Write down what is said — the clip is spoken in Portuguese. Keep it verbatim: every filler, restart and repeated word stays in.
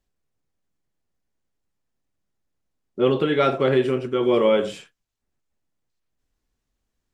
Eu não tô ligado com a região de Belgorod.